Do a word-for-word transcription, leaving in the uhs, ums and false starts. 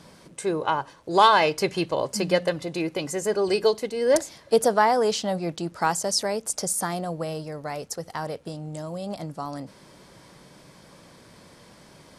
to uh, lie to people to get them to do things. Is it illegal to do this? It's a violation of your due process rights to sign away your rights without it being knowing and voluntary.